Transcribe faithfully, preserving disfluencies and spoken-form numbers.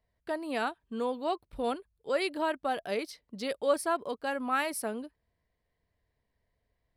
कनियाँ नोगोक फोन ओहि घर पर अछि जे ओसब ओकर माय सङ्ग